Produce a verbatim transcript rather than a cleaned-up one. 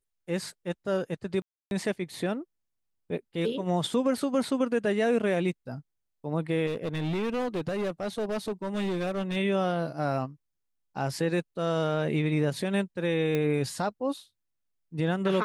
es esta, este tipo de ciencia ficción eh, que es ¿sí? como súper, súper, súper detallado y realista. Como que en el libro detalla paso a paso cómo llegaron ellos a, a- a hacer esta hibridación entre sapos, llenándolos